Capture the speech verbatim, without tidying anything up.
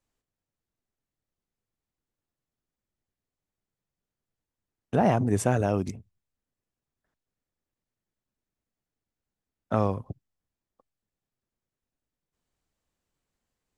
لا يا عم، دي سهلة أوي دي. اه.